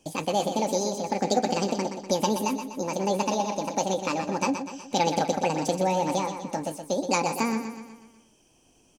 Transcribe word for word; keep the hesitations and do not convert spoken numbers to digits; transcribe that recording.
Antes de decírtelo, sí, sí, lo fuera contigo, porque la gente cuando piensa en isla, y más en una isla caribeña, piensa pues en el calor como tal, pero en el trópico por las noches llueve demasiado. Entonces, sí, la verdad está